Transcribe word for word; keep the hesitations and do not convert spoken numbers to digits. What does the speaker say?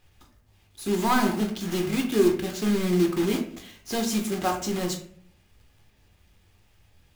Souvent, un groupe qui débute, personne ne les connaît, sauf s'ils font partie d'un